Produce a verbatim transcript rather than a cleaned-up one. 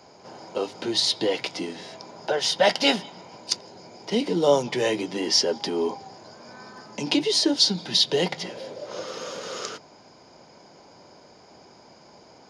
of perspective. Perspective? Take a long drag of this, Abdul, and give yourself some perspective.